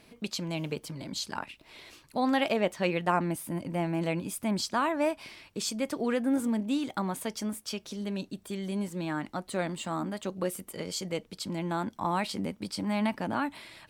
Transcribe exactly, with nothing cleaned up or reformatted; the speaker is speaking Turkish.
biçimlerini betimlemişler. Onlara evet hayır denmesini, demelerini istemişler ve e, şiddete uğradınız mı değil ama saçınız çekildi mi, itildiniz mi, yani atıyorum şu anda çok basit e, şiddet biçimlerinden ağır şiddet biçimlerine kadar